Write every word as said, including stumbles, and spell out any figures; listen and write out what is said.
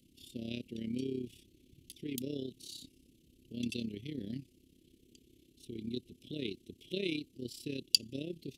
So I have to remove three bolts, one's under here, so we can get the plate. The plate will sit above the